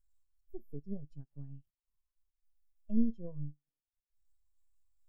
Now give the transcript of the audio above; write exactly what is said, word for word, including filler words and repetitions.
the video Jugway. Enjoy.